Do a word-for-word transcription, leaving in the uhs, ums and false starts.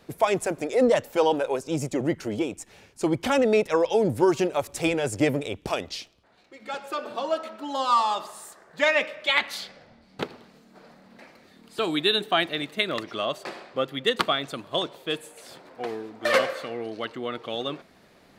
find something in that film that was easy to recreate. So we kind of made our own version of Thanos giving a punch. We got some Hulk gloves! Janek, catch! So we didn't find any Thanos gloves, but we did find some Hulk fists, or gloves, or what you want to call them.